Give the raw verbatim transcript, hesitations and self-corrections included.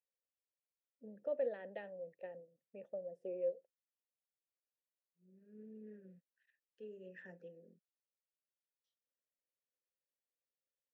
อืม ก็เป็นร้านดังเหมือนกัน มีคนมาซื้อเยอะ อืม ดีค่ะ ดี